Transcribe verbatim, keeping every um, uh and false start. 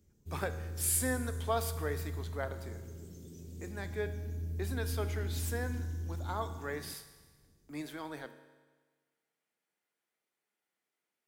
But sin plus grace equals gratitude. Isn't that good? Isn't it so true? Sin without grace means we only have